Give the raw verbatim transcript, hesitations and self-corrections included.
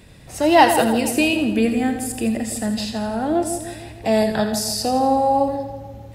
So yes, I'm using Brilliant Skin Essentials, and I'm so